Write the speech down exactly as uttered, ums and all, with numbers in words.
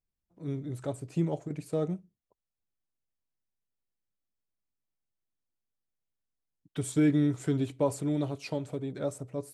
und ins ganze Team auch, würde ich sagen. Deswegen finde ich, Barcelona hat schon verdient, erster Platz